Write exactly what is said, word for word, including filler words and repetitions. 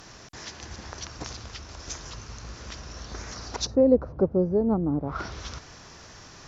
Шелег в ка пэ зэ на нарах.